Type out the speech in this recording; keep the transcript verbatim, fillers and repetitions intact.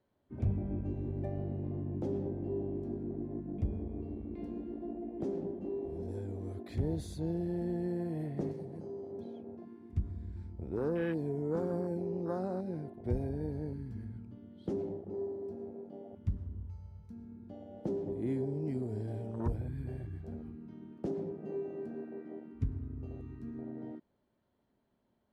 There were kisses, they rang like bells. You knew it well.